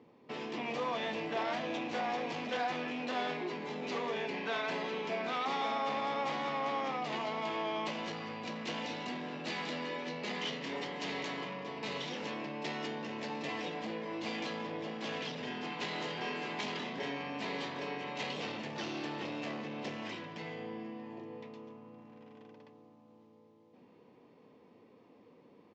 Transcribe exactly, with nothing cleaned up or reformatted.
Going down, down, down, down, going down, down.